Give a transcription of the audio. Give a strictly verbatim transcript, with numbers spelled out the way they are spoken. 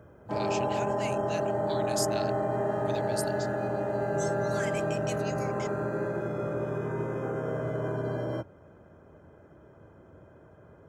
Gosh, and how do they then harness that for their business? Well, one, if you are...